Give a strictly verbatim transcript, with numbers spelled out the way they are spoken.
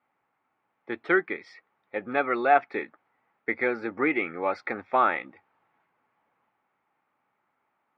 The turkeys had never left it because the breeding was confined.